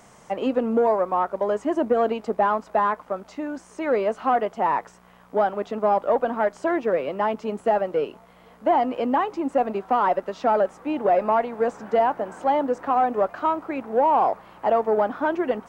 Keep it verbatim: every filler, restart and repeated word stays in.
And even more remarkable is his ability to bounce back from two serious heart attacks, one which involved open heart surgery in nineteen seventy. Then, in nineteen seventy-five, at the Charlotte Speedway, Marty risked death and slammed his car into a concrete wall at over one hundred